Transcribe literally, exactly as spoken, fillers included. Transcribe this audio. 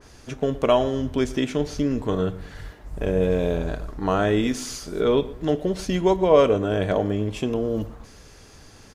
de comprar um PlayStation cinco, né? É, mas eu não consigo agora, né? Realmente não,